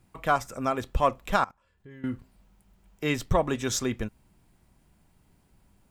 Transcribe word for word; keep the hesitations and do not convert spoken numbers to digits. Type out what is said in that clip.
podcast, and that is Podcat, who is probably just sleeping.